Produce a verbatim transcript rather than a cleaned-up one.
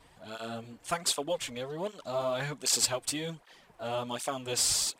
Um, thanks for watching, everyone. Uh, I hope this has helped you. Um, I found this